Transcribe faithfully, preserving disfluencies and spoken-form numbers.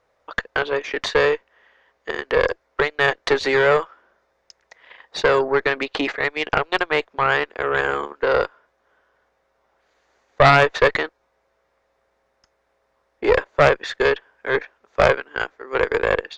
as I should say, and uh, bring that to zero. So we're going to be keyframing. I'm going to make mine around uh, five seconds. Yeah, five is good, or five and a half, or whatever that is.